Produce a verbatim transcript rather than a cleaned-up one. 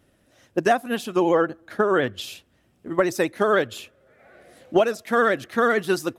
The definition of the word courage. Everybody say courage. What is courage? Courage is the